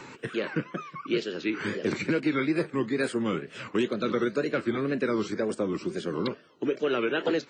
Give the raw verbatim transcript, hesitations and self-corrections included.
Ya, y eso es así. Ya. El que no quiere líder no quiere a su madre. Oye, con tanto retórica, al final no me he enterado si te ha gustado el sucesor o no. Hombre, pues la verdad con esto...